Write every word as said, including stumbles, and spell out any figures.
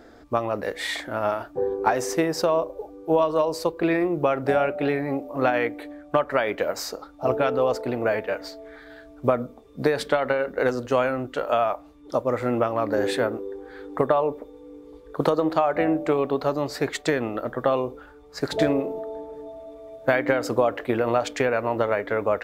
Bangladesh. Uh, I C so was also killing, but they are killing like not writers. Al-Qaeda was killing writers, but they started as a joint uh, operation in Bangladesh, and total twenty thirteen to two thousand sixteen, a total sixteen writers got killed, and last year another writer got